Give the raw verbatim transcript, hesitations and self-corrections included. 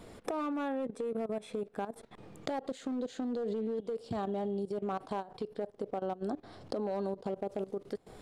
তো আমার যে ভাবা সেই কাজ। তো এত সুন্দর সুন্দর রিভিউ দেখে আমি আর নিজের মাথা ঠিক রাখতে পারলাম না, তো মন উথাল পাথাল করতে